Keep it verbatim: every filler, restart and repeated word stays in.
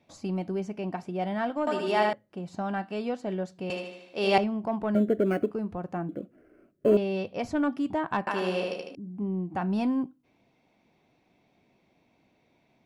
Si me tuviese que encasillar en algo, diría que son aquellos en los que eh, hay un componente temático importante. Eh, eso no quita a que mm, también